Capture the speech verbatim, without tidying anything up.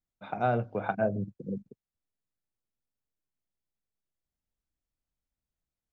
حقق لك وحقق لي.